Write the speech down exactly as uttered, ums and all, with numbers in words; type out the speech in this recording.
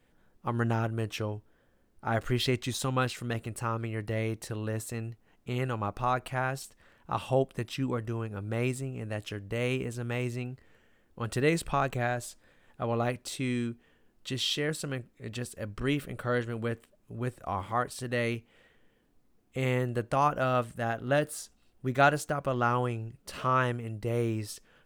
I'm Renard Mitchell. I appreciate you so much for making time in your day to listen in on my podcast. I hope that you are doing amazing and that your day is amazing. On today's podcast, I would like to just share some, just a brief encouragement with, with our hearts today. And the thought of that, let's, we got to stop allowing time and days